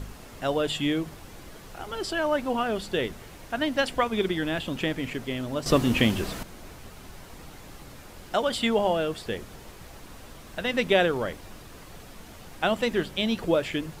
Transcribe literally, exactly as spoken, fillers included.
L S U. I'm going to say I like Ohio State. I think that's probably going to be your national championship game unless something changes. L S U, Ohio State. I think they got it right. I don't think there's any question